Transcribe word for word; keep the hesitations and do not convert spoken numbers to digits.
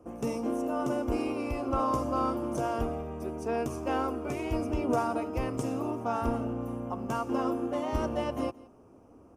Think it's gonna be a long, long time to touchdown brings me round again to find I'm not the man that